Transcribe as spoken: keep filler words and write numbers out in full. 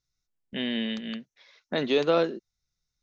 嗯，那你觉得